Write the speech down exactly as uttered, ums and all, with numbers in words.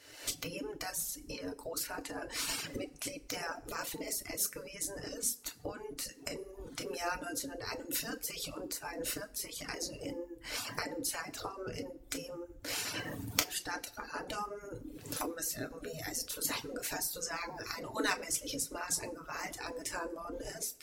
dem, dass ihr Großvater Mitglied der Waffen-S S gewesen ist und in dem Jahr neunzehnhunderteinundvierzig und zweiundvierzig, also in einem Zeitraum, in dem der Stadt Radom, um es irgendwie also zusammengefasst zu sagen, ein unermessliches Maß an Gewalt angetan worden ist.